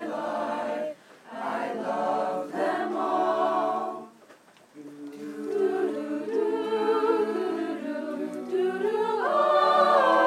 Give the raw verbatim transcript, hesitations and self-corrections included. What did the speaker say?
I love them all.